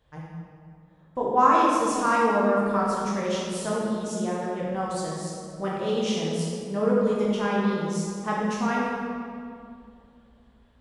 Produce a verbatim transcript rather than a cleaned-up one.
But why is this high order of concentration so easy under hypnosis, when Asians, notably the Chinese, have been trying